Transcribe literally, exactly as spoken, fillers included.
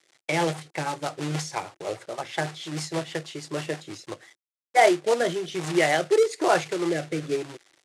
ela ficava um saco. Ela ficava chatíssima, chatíssima, chatíssima. E aí, quando a gente via ela... Por isso que eu acho que eu não me apeguei